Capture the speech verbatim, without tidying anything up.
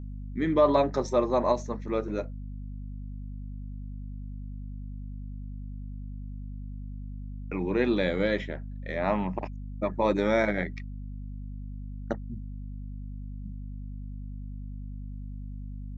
مين بقى اللي انقذ سرطان اصلا في الوقت ده؟ الغوريلا يا باشا، يا عم فحص فوق دماغك.